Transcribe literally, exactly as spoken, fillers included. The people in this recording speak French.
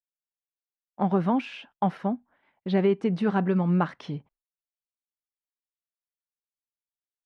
En revanche, enfant, j'avais été durablement marquée.